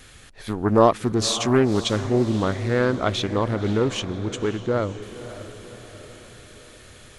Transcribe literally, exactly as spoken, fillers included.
If it were not for this string which I hold in my hand, I should not have a notion of which way to go.